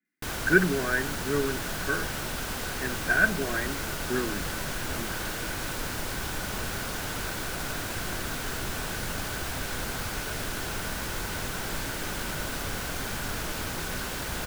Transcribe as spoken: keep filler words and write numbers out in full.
Good wine ruins first, and bad wine ruins somehow.